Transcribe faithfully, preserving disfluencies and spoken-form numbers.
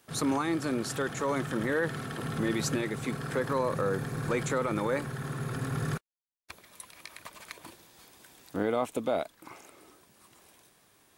Some lines and start trolling from here. Maybe snag a few pickerel or lake trout on the way. Right off the bat.